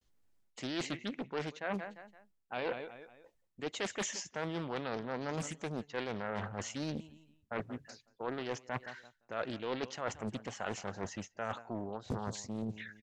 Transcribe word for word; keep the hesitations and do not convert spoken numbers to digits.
Sí, sí, sí, lo puedes echar. A ver, de hecho es que esos están bien buenos, no, no necesitas ni echarle nada, así, así solo ya está. Está- y luego le echa bastantita salsa, o sea, sí está jugoso, así.